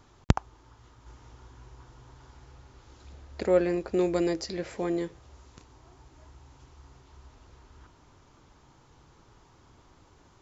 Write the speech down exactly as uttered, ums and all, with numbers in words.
троллинг нуба на телефоне